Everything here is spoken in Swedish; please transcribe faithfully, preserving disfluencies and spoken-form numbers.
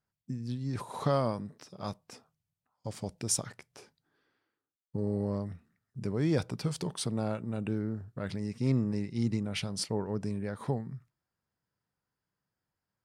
det är skönt att ha fått det sagt. Och det var ju jättetufft också när, när du verkligen gick in i, i dina känslor och din reaktion.